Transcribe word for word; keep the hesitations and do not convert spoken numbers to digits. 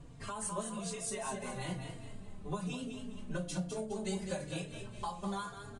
खास वह विशेष से आते हैं, वही नक्षत्रों को देख करके अपना